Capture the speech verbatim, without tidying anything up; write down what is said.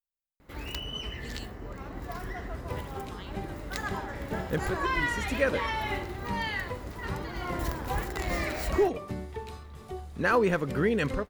And put the pieces together. Cool. Now we have a green and purple